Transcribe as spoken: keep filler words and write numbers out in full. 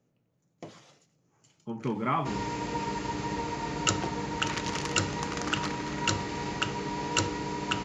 Como que eu gravo?